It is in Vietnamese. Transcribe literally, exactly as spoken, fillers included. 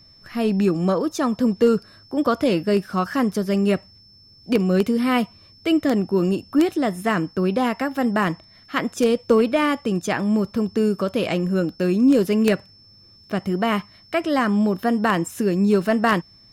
hay biểu mẫu trong thông tư cũng có thể gây khó khăn cho doanh nghiệp. Điểm mới thứ hai, tinh thần của nghị quyết là giảm tối đa các văn bản, hạn chế tối đa tình trạng một thông tư có thể ảnh hưởng tới nhiều doanh nghiệp. Và thứ ba, cách làm một văn bản sửa nhiều văn bản